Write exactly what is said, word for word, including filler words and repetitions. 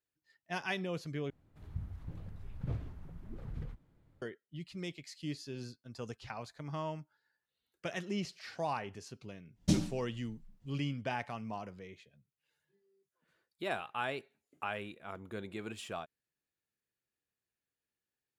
I know some people, you can make excuses until the cows come home, but at least try discipline before you lean back on motivation. Yeah, I, I, I'm going to give it a shot.